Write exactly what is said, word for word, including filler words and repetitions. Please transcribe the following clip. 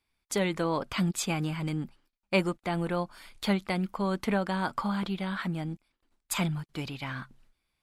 쩔도 당치 아니하는 애굽 땅으로 결단코 들어가 거하리라 하면 잘못되리라.